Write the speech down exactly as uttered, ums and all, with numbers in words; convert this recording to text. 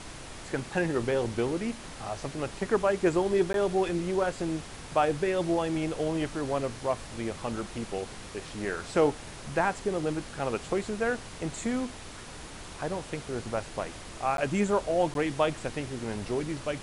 It's going to depend on your availability. Uh, something like KickerBike is only available in the U S, and by available I mean only if you're one of roughly one hundred people this year. So that's going to limit kind of the choices there. And two, I don't think they're the best bike. Uh, these are all great bikes. I think you're going to enjoy these bikes